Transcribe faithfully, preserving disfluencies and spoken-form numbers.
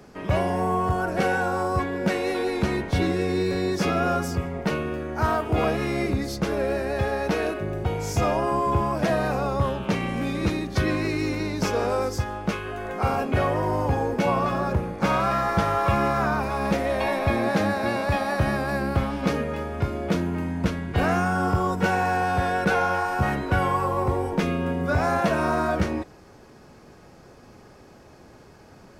Lord, help me, Jesus, I've wasted it. So help me, Jesus, I know what I am. Now that I know that I'm